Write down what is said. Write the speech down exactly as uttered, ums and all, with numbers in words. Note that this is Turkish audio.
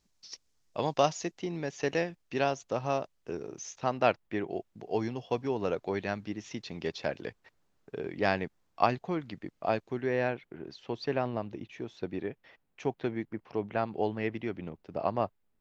Ama bahsettiğin mesele biraz daha e, standart bir o- oyunu hobi olarak oynayan birisi için geçerli. E, yani alkol gibi. Alkolü eğer e, sosyal anlamda içiyorsa biri çok da büyük bir problem olmayabiliyor bir noktada. Ama